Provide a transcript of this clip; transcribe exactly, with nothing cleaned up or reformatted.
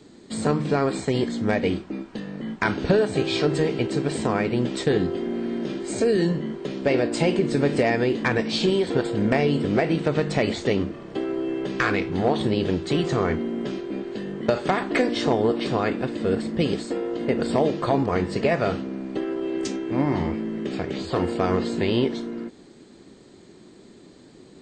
Sunflower seeds ready, and Percy shoved it into the siding too. Soon they were taken to the dairy and a cheese was made ready for the tasting. And it wasn't even tea time. The Fat Controller tried the first piece. It was all combined together. Mmm, tastes sunflower seeds.